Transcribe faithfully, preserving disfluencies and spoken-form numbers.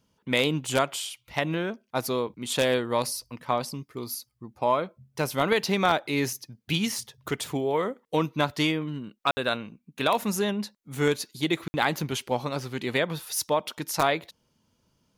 Main Judge Panel, also Michelle, Ross und Carson plus RuPaul. Das Runway-Thema ist Beast Couture und nachdem alle dann gelaufen sind, wird jede Queen einzeln besprochen, also wird ihr Werbespot gezeigt.